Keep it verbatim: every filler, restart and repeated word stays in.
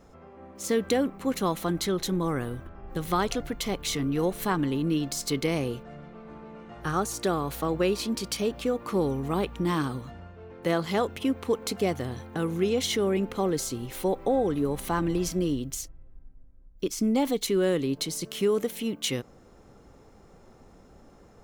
So don't put off until tomorrow the vital protection your family needs today. Our staff are waiting to take your call right now. They'll help you put together a reassuring policy for all your family's needs. It's never too early to secure the future.